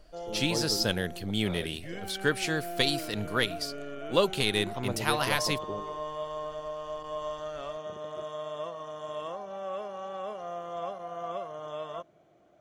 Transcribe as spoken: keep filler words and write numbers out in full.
Jesus-centered community of Scripture, faith, and grace, located in Tallahassee.